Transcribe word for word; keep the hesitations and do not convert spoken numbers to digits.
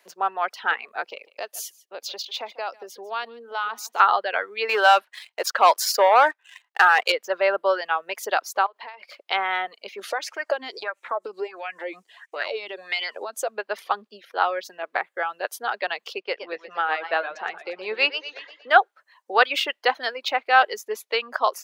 one more time. Okay, let's let's just check out this one last style that I really love. It's called Soar. Uh, it's available in our Mix It Up style pack, and if you first click on it, you're probably wondering, wait a minute, what's up with the funky flowers in the background? That's not gonna kick it with my Valentine's Day movie. Nope. What you should definitely check out is this thing called